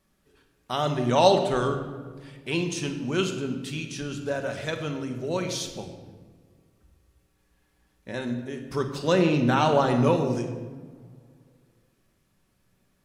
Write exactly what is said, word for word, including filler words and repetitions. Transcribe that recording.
On the altar, ancient wisdom teaches that a heavenly voice spoke. And it proclaimed, "Now I know that